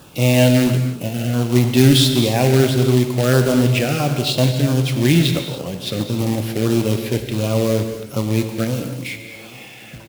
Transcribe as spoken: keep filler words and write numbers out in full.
and uh, reduce the hours that are required on the job to something that's reasonable, like something in the forty to fifty hour a week range.